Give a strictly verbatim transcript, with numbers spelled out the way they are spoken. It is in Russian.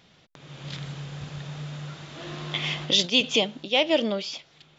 Ждите, я вернусь.